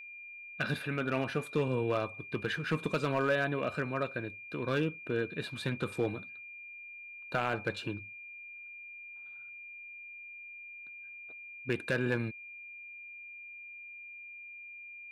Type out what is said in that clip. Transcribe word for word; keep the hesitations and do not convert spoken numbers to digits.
اخر فيلم دراما شفته هو كنت بشوف شفته كذا مره يعني، واخر مره كانت قريب، آه، اسمه سنت اوف وومن بتاع الباتشينو. بيتكلم